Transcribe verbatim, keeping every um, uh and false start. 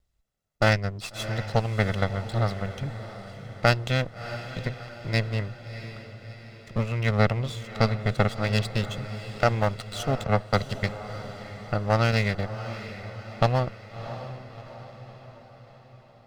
Aynen işte şimdi konum belirlememiz lazım önce. Bence bir de ne bileyim uzun yıllarımız Kadıköy tarafına geçtiği için en mantıklısı o taraflar gibi. Yani bana öyle geliyor. Ama